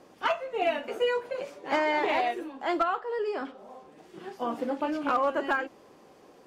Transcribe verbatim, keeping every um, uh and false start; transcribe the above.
Ai, Pimenta, esse aí é o quê? É, é, é igual aquela ali, ó. Ó, você não pode... A outra tá ali.